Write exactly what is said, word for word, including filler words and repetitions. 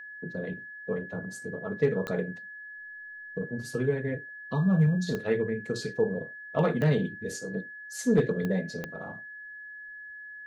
じゃないとは言ったんですけど、ある程度わかるみたいな。本当それぐらいで、あんま日本人のタイ語を勉強してる人もあんまりいないですよね。住んでてもいないんじゃないかな。